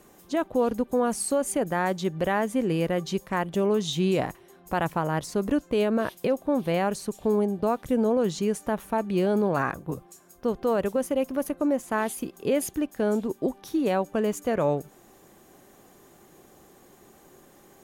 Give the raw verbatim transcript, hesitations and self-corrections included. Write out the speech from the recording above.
de acordo com a Sociedade Brasileira de Cardiologia. Para falar sobre o tema, eu converso com o endocrinologista Fabiano Lago. Doutor, eu gostaria que você começasse explicando o que é o colesterol.